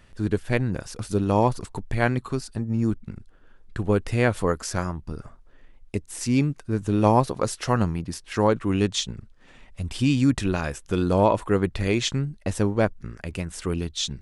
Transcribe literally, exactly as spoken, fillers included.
to the defenders of the laws of Copernicus and Newton, to Voltaire for example, it seemed that the laws of astronomy destroyed religion, and he utilized the law of gravitation as a weapon against religion.